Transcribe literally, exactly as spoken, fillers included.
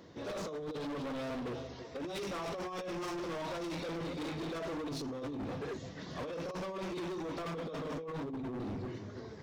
എത്ര സഹോദരങ്ങൾ പറയാറുണ്ട്. എന്നാൽ ഈ താത്തമാരെല്ലാം നമ്മൾ നോക്കാതിരിക്കാൻ വേണ്ടി കിരിക്കില്ലാത്ത ഒരു സ്വഭാവമില്ല. അവരെത്രത്തോളം കിരിക്ക് കൂട്ടാൻ പറ്റും അത്രത്തോളം കൂടി കൂടുന്നു.